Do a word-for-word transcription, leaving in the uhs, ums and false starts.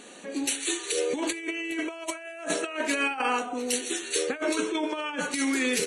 O birimbau é sagrado, é muito mais que um